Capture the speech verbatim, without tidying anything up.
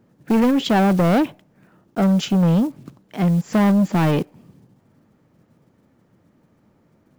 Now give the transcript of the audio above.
William Shellabear, Ng Chee Meng, and Som Said.